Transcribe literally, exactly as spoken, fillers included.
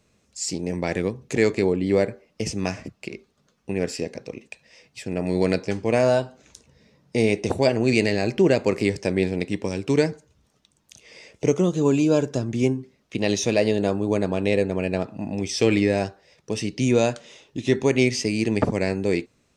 Sin embargo, creo que Bolívar es más que Universidad Católica. Hizo una muy buena temporada. Eh, te juegan muy bien en la altura, porque ellos también son equipos de altura. Pero creo que Bolívar también finalizó el año de una muy buena manera, de una manera muy sólida, positiva, y que pueden ir seguir mejorando y